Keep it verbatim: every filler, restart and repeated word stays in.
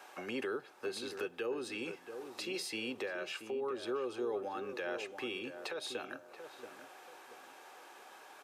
Meter. This is the Dozy T C four zero zero one P Test Center.